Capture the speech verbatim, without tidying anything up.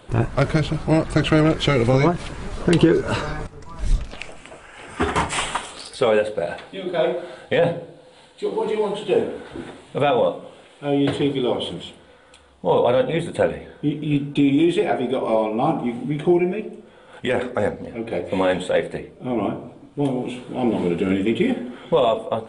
Right. Okay, sir. All right, thanks very much. Sorry to bother you. Thank you. Sorry, that's better. You okay? Yeah. Do you, what do you want to do? About what? Oh, your T V licence. Well, I don't use the telly. You, you, do you use it? Have you got it online? You recording me? Yeah, I am. Yeah. Okay. For my own safety. All right. Well, I'm not going to do anything to you. Well, I've, I've